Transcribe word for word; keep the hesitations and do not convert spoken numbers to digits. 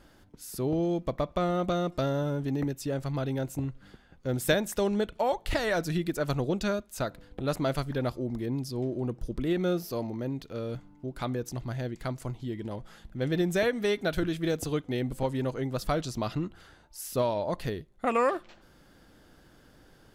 So, ba, ba, ba, ba, ba. Wir nehmen jetzt hier einfach mal den ganzen ähm, Sandstone mit. Okay, also hier geht es einfach nur runter. Zack. Dann lassen wir einfach wieder nach oben gehen. So, ohne Probleme. So, Moment. Äh, wo kamen wir jetzt nochmal her? Wir kamen von hier, genau. Dann werden wir denselben Weg natürlich wieder zurücknehmen, bevor wir noch irgendwas Falsches machen. So, okay. Hallo?